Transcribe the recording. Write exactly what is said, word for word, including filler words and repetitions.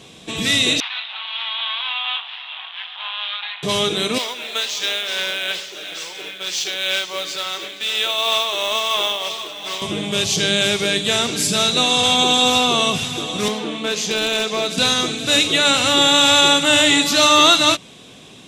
پیش کن روم بشه روم بشه بازم بیا روم بشه بگم سلام روم بشه بازم بگم ای جانا